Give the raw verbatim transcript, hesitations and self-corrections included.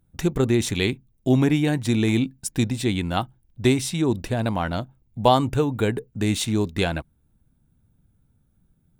മധ്യപ്രദേശിലെ ഉമരിയ ജില്ലയിൽ സ്ഥിതി ചെയ്യുന്ന ദേശീയോദ്യാനമാണ് ബാന്ധവ്ഗഡ് ദേശീയോദ്യാനം.